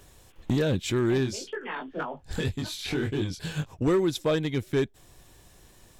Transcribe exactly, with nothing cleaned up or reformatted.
Yeah, it sure is. International. It sure is. Where was Finding a Fit